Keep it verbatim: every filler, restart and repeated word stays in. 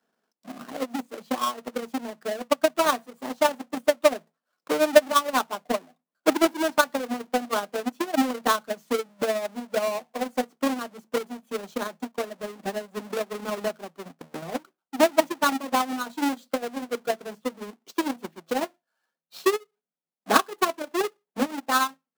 Are visă și altă grăsime că e păcătoasă, se așează peste tot, că unde vrea ea pe acolo. Îți mulțumesc foarte mult pentru atenție, nu uita că sub video o să-ți pun la dispoziție și articole de interes din blogul meu lecră punct blog. Vei găsi ca întotdeauna și niște linkuri către studii științifice și, dacă ți-a plăcut, nu uita